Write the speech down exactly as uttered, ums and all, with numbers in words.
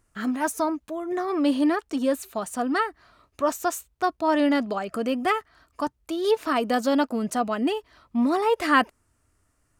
हाम्रा सम्पूर्ण मेहनत यस फसलमा प्रशस्त परिणत भएको देख्दा कति फाइदाजनक हुन्छ भन्ने मलाई थाहा